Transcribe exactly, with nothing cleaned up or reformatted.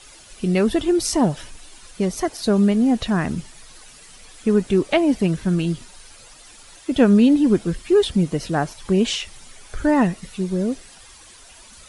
He knows it himself. He has said so many a time. He would do anything for me. You don't mean he would refuse me this last wish, prayer, if you will?"